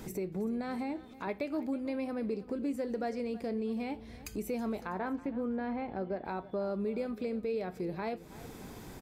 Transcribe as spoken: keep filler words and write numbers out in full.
इसे भूनना है। आटे को भूनने में हमें बिल्कुल भी जल्दबाजी नहीं करनी है, इसे हमें आराम से भूनना है। अगर आप मीडियम फ्लेम पे या फिर हाई